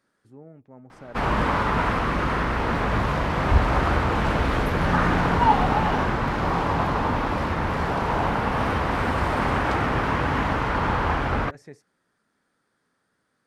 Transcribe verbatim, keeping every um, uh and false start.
Presunto, uma mussarela.